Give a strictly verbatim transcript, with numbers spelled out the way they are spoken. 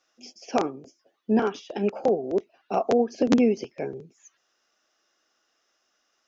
His sons, Nash and Cord, are also musicians.